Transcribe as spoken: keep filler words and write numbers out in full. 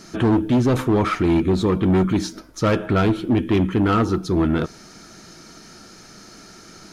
Die Bearbeitung dieser Vorschläge sollte möglichst zeitgleich mit den Plenarsitzungen erfolgen.